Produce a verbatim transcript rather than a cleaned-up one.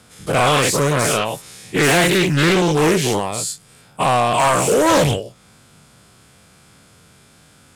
But honestly, hell, enacting minimum wage laws uh, are horrible.